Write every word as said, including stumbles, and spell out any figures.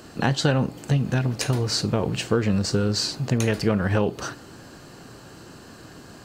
Actually, I don't think that'll tell us about which version this is. I think we have to go under help.